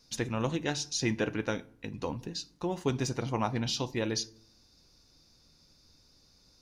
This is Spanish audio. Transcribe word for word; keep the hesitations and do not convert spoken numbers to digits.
tecnológicas se interpretan entonces como fuentes de transformaciones sociales